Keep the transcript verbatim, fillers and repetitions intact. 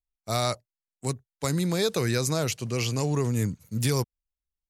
А вот помимо этого я знаю, что даже на уровне дела